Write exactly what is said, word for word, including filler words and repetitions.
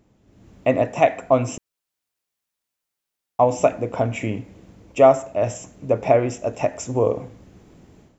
an attack on outside the country, just as the Paris attacks were.